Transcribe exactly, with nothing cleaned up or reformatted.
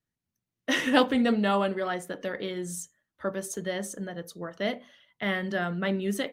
helping them know and realize that there is purpose to this and that it's worth it. And um, my music